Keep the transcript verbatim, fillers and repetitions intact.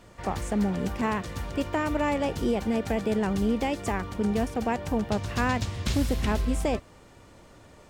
เกาะสมุยค่ะติดตามรายละเอียดในประเด็นเหล่านี้ได้จากคุณยศวัฒน์ พงษ์ประภาสผู้สื่อข่าวพิเศษ